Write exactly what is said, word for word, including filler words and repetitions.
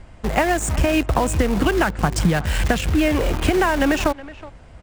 Aeroscape aus dem Gründerquartier. Da spielen Kinder eine Mischung.